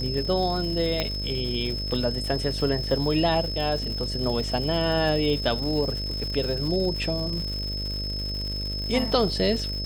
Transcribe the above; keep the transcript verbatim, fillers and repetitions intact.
ni de dónde, y pues las distancias suelen ser muy largas, entonces no ves a nadie y te aburres porque pierdes mucho. Y entonces